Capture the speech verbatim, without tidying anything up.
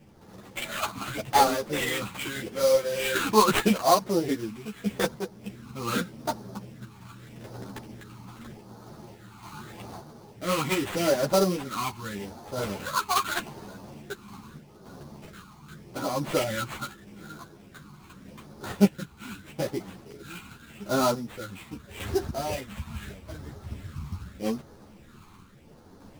I think it's true, no, it well, it's operated. Hello? Oh, hey, sorry, I thought it was an operator. Sorry. Oh, I'm sorry, I'm sorry. Thanks. Oh, I'm sorry. Um,